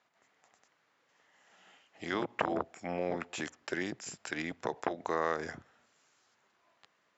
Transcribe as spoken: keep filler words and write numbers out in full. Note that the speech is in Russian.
ютуб мультик тридцать три попугая